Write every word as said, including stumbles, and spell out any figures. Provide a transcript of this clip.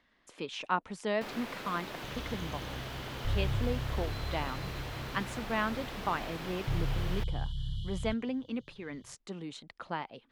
Fish are preserved in a kind of pickling bottle, carefully corked down and surrounded by a red-looking liquor, resembling in appearance diluted clay.